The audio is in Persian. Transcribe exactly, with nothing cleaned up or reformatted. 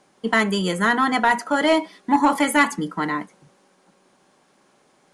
بنده زنان بدکاره محافظت می کند.